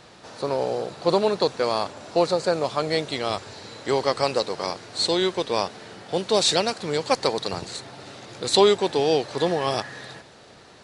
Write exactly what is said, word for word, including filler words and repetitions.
その子供にとっては放射線の半減期がようかかんだとか、そういうことは本当は知らなくてもよかったことなんです。そういうことを子供が